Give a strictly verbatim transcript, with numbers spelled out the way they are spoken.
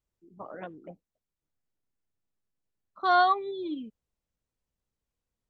Họ làm đẹp không?